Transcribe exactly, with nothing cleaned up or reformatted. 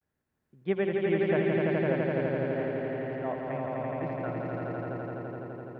Give it a few seconds.